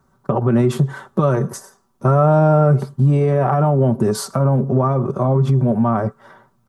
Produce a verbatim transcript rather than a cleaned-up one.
combination. But uh, yeah, I don't want this. I don't. Why? Why would you want my